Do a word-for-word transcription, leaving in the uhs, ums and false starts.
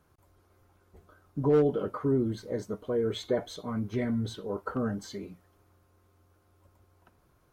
Gold accrues as the player steps on gems or currency.